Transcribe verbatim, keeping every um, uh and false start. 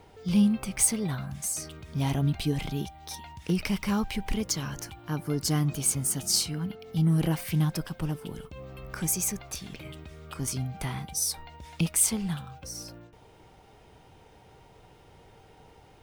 L'Int Excellence, gli aromi più ricchi, il cacao più pregiato, avvolgenti sensazioni in un raffinato capolavoro, così sottile, così intenso. Excellence.